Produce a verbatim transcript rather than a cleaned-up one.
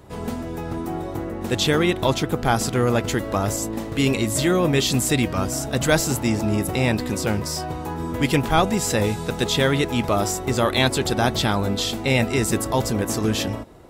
The Chariot Ultracapacitor Electric Bus, being a zero-emission city bus, addresses these needs and concerns. We can proudly say that the Chariot e-Bus is our answer to that challenge and is its ultimate solution.